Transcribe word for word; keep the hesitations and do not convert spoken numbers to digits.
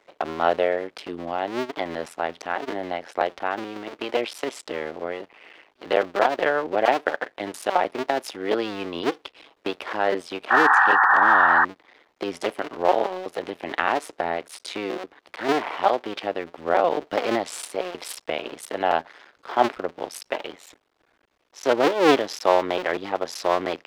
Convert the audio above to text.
a mother to one in this lifetime. In the next lifetime, you may be their sister or their brother or whatever. And so I think that's really unique because you kind of take on these different roles and different aspects to kind of help each other grow, but in a safe space, in a comfortable space. So when you meet a soulmate or you have a soulmate